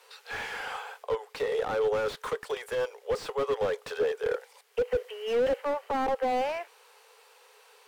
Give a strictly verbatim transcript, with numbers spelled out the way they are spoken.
Okay, I will ask quickly then, what's the weather like today there? It's a beautiful fall day.